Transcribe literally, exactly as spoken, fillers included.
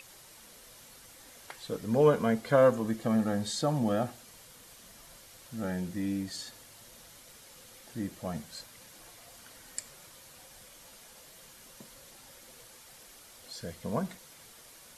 So at the moment my curve will be coming around somewhere around these three points. Second one.